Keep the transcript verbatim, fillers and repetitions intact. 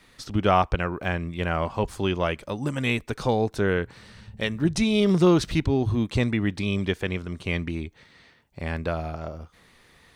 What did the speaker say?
boot up and and you know hopefully like eliminate the cult or and redeem those people who can be redeemed if any of them can be, and uh